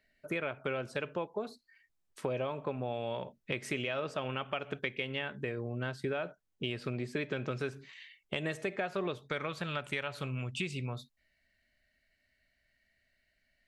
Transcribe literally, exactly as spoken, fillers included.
tierra, pero al ser pocos, fueron como exiliados a una parte pequeña de una ciudad y es un distrito. Entonces, en este caso, los perros en la tierra son muchísimos.